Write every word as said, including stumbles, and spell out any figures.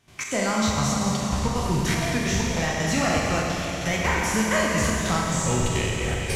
Excellente chanson qui prend pas ou très peu jouée à la radio à l'époque. D'ailleurs, tu devrais aller sur chanter ça. OK.